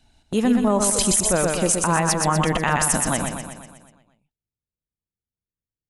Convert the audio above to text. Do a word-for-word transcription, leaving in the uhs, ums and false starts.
Even whilst he spoke, his eyes wandered absently.